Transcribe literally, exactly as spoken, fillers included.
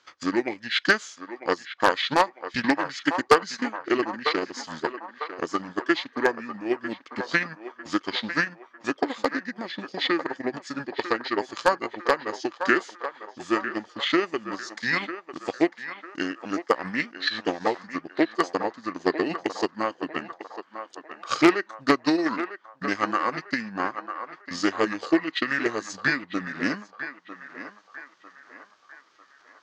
זה לא מרגיש כיף, אז האשמה היא לא במי שקטליסטים, אלא במי שהיה בסביבה. אז אני מבקש שכולם יהיו מאוד מאוד פתוחים וקשובים, וכל אחד יגיד מה שהוא חושב. אנחנו לא מצילים פה את החיים של אף אחד, אנחנו כאן לעשות כיף, ואני גם חושב, אני מזכיר, לפחות לטעמי, שגם אמרתי את זה בפודקאסט, אמרתי את זה לוודאות בסדנה הקודמת. חלק גדול מהנאה מטעימה זה היכולת שלי להסביר במילים